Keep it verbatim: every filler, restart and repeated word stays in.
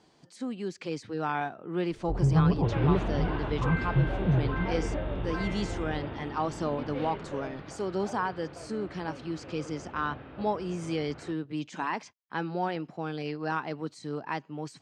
Two use cases we are really focusing on in terms of the individual carbon footprint is the E V touring and also the walk touring. So those are the two kind of use cases are more easier to be tracked. And more importantly, we are able to add most